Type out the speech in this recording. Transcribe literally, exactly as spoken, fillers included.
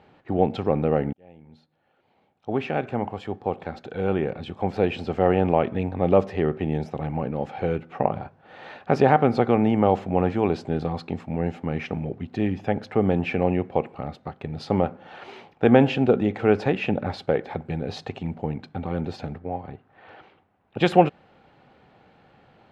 who want to run their own games. I wish I had come across your podcast earlier, as your conversations are very enlightening and I love to hear opinions that I might not have heard prior. As it happens, I got an email from one of your listeners asking for more information on what we do, thanks to a mention on your podcast back in the summer. They mentioned that the accreditation aspect had been a sticking point, and I understand why. I just wanted